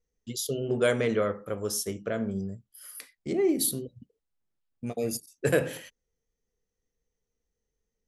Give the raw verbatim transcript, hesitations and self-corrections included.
Isso um lugar melhor para você e para mim, né? E é isso, mas